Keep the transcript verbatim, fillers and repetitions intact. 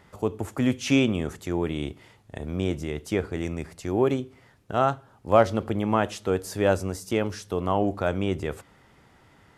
подход по включению в теории медиа тех или иных теорий. Да. Важно понимать, что это связано с тем, что наука о медиа